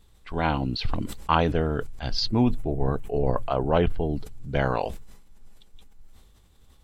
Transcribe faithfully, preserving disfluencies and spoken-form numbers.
rounds from either a smoothbore or a rifled barrel.